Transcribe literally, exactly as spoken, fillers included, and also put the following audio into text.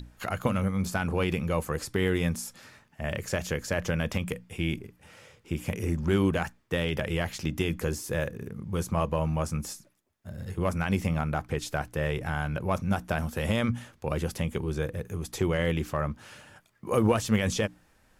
I couldn't understand why he didn't go for experience, et cetera, et cetera. And I think he he he ruled that day that he actually did, because uh, Will Smallbone wasn't uh, he wasn't anything on that pitch that day, and it wasn't not down to him, but I just think it was a, it was too early for him. I watched him against Sheffield.